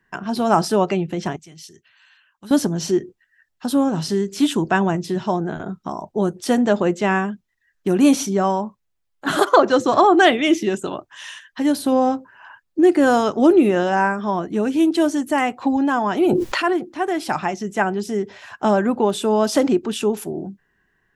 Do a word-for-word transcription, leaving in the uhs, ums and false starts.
他说老师我跟你分享一件事。我说什么事？他说老师基础班完之后呢、哦、我真的回家有练习哦。然后我就说哦那你练习了什么？他就说那个我女儿啊、哦、有一天就是在哭闹啊，因为他的他的小孩是这样，就是呃如果说身体不舒服